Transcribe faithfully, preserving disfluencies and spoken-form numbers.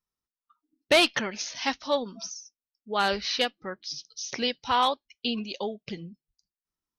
Bakers have homes, while shepherds sleep out in the open.